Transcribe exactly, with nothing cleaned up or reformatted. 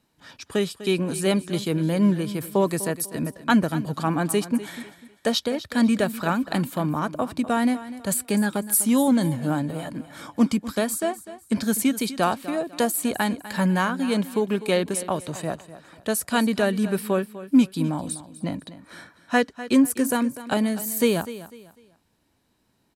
sprich gegen sämtliche männliche Vorgesetzte mit anderen Programmansichten, da stellt Candida Frank ein Format auf die Beine, das Generationen hören werden. Und die Presse interessiert sich dafür, dass sie ein kanarienvogelgelbes Auto fährt, das Candida liebevoll Mickey Maus nennt. Halt insgesamt eine sehr